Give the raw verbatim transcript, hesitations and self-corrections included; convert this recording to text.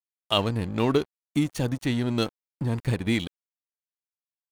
അവൻ എന്നോട് ഈ ചതി ചെയ്യുമെന്ന് ഞാൻ കരുതിയില്ല.